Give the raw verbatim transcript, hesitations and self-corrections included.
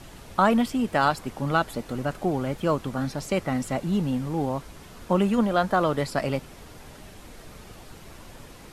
Aina siitä asti, kun lapset olivat kuulleet joutuvansa setänsä Jimin luo, oli Junilan taloudessa eletty